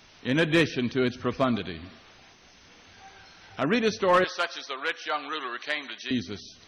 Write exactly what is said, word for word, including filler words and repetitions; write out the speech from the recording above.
in addition to its profundity. I read a story such as the rich young ruler who came to Jesus